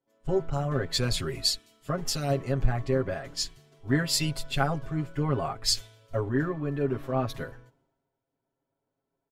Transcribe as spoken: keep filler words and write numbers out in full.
full power accessories, front side impact airbags, rear seat child-proof door locks, a rear window defroster,